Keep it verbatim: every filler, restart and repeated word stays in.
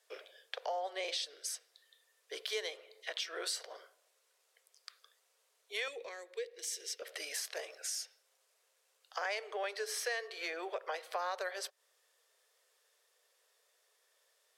to all nations, beginning at Jerusalem. You are witnesses of these things. I am going to send you what my Father has